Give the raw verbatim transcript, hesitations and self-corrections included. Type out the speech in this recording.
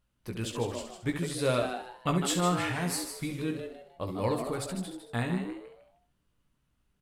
the discourse, because uh, Amit Shah has fielded a lot of questions, and